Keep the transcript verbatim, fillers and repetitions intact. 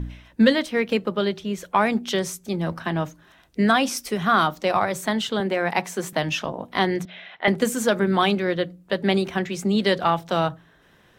Military capabilities aren't just, you know, kind of nice to have. They are essential and they are existential. And and this is a reminder that, that many countries needed after